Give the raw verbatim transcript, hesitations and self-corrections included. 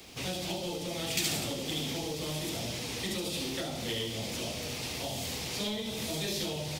但是透过中央市场的努力，透过中央市场去做实干的工作，哦，所以我在想。